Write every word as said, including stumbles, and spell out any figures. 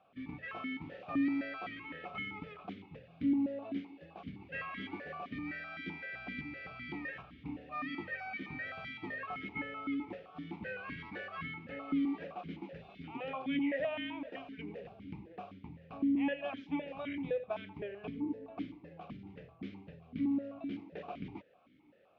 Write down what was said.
Oh, when you have the blues, and there's someone you're about to lose.